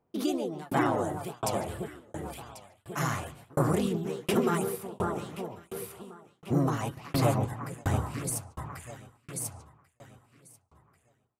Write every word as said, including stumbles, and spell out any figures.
Beginning of our victory, I remake my form, my pen, my